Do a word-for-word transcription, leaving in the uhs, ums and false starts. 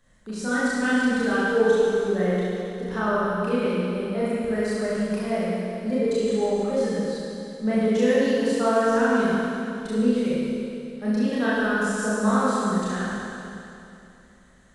Besides granting to thy portal through the road the power of giving in every place where he came, liberty to all prisoners, made a journey as far as Amiens to meet him, and even advanced some miles from the town.